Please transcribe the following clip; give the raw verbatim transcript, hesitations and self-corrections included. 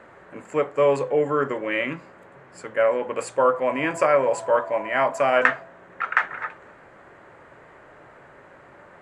and flip those over the wing. So we've got a little bit of sparkle on the inside, a little sparkle on the outside.